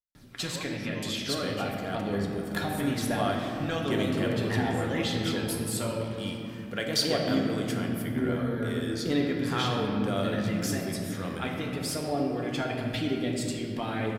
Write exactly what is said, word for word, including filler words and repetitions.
just going to get destroyed by others with companies that know the language and have relationships, and so. But I guess what yeah, I'm really trying to figure out is in a good position how does it make sense from it. I think if someone were to try to compete against you by